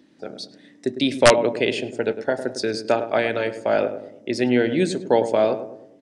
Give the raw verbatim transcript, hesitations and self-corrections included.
The default location for the preferences.ini file is in your user profile,